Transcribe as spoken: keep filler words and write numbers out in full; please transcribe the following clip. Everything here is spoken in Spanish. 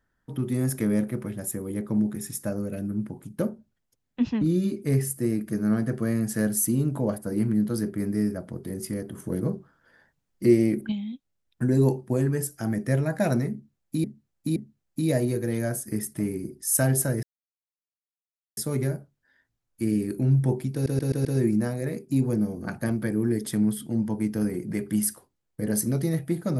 Tú tienes que ver que pues la cebolla como que se está dorando un poquito. Ujú. Y este, que normalmente pueden ser cinco o hasta diez minutos, depende de la potencia de tu fuego. Eh, Ok. Luego vuelves a meter la carne y, y, y ahí agregas este, salsa de soya, eh, un poquito de, de- de vinagre y bueno, acá en Perú le echemos un poquito de, de pisco. Pero si no tienes pisco, no